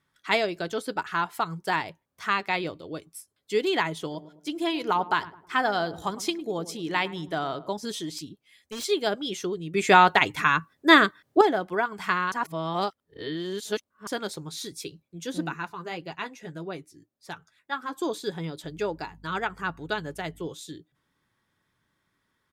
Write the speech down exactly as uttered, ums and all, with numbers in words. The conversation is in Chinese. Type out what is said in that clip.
还有一个就是把它放在它该有的位置。举例来说，今天老板他的皇亲国戚来你的公司实习，你是一个秘书，你必须要带他，那为了不让他他呃发生了什么事情，你就是把他放在一个安全的位置上、嗯、让他做事很有成就感，然后让他不断的在做事。